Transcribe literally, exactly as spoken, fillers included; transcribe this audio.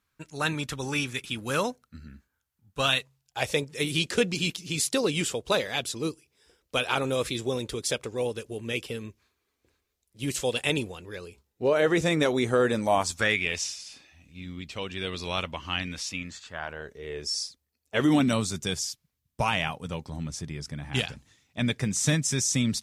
lend me to believe that he will, mm-hmm. but I think he could be. He, he's still a useful player, absolutely. But I don't know if he's willing to accept a role that will make him useful to anyone, really. Well, everything that we heard in Las Vegas, you, we told you there was a lot of behind-the-scenes chatter, is everyone knows that this buyout with Oklahoma City is going to happen. Yeah. And the consensus seems